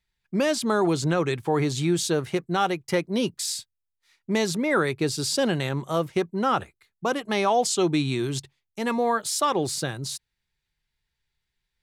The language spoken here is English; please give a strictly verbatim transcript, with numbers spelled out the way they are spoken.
Mesmer was noted for his use of hypnotic techniques. Mesmeric is a synonym of hypnotic, but it may also be used in a more subtle sense